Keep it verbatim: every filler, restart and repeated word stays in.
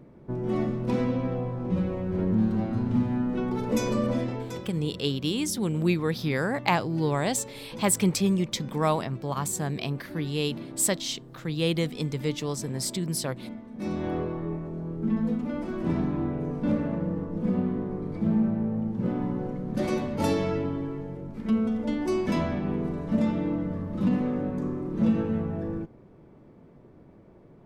In the eighties, when we were here at Loris, has continued to grow and blossom and create such creative individuals, and the students are